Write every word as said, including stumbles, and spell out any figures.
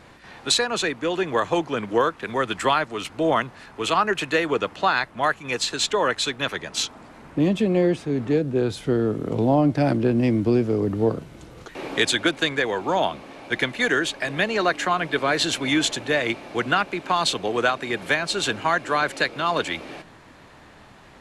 The San Jose building where Hoagland worked and where the drive was born was honored today with a plaque marking its historic significance. The engineers who did this for a long time didn't even believe it would work. It's a good thing they were wrong. The computers and many electronic devices we use today would not be possible without the advances in hard drive technology